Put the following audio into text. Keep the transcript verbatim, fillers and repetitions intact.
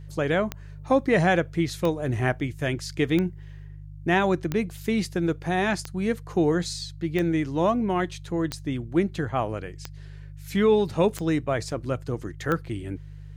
Plato, hope you had a peaceful and happy Thanksgiving. Now, with the big feast in the past, we, of course, begin the long march towards the winter holidays, fueled hopefully by some leftover turkey. And